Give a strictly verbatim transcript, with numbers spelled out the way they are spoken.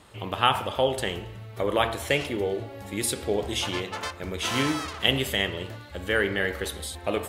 On behalf of the whole team, I would like to thank you all for your support this year and wish you and your family a very Merry Christmas. I look